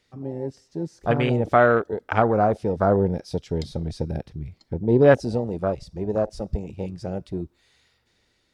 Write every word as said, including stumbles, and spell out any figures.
I mean, it's just. I mean, if I were, how would I feel if I were in that situation? Somebody said that to me. But maybe that's his only vice. Maybe that's something he hangs on to.